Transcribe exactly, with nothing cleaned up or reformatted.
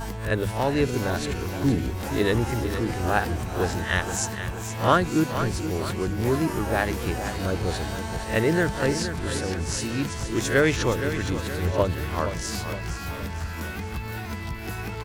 and the folly of the master, who, in anything but Greek and Latin, was an ass. My good principles were nearly eradicated from my bosom, and in their place were sown seeds, which very shortly produced an abundant harvest.